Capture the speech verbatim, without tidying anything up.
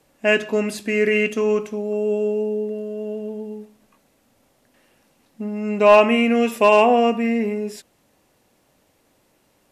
et cum spiritu tuo. Dominus vobis.